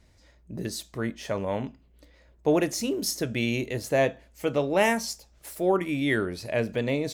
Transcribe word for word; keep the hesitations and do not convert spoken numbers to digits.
this Brit Shalom. But what it seems to be is that for the last forty years, as Bnei